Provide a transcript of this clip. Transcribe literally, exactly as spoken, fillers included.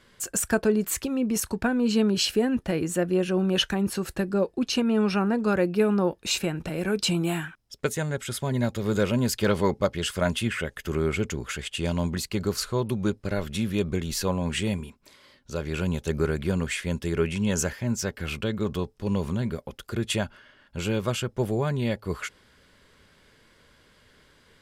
Z katolickimi biskupami Ziemi Świętej zawierzył mieszkańców tego uciemiężonego regionu świętej rodzinie. Specjalne przesłanie na to wydarzenie skierował papież Franciszek, który życzył chrześcijanom Bliskiego Wschodu, by prawdziwie byli solą ziemi. Zawierzenie tego regionu świętej rodzinie zachęca każdego do ponownego odkrycia, że wasze powołanie jako chrześcijan